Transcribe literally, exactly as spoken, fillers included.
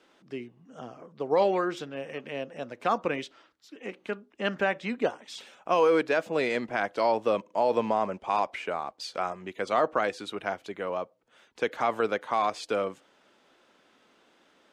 the uh, the rollers and, and and the companies, it could impact you guys. Oh, it would definitely impact all the all the mom and pop shops um, because our prices would have to go up to cover the cost of